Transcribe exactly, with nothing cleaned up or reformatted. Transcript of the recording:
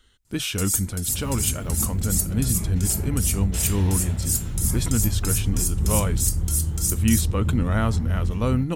This show contains childish adult content and is intended for immature, mature audiences. Listener discretion is advised. The views spoken are ours and ours alone, not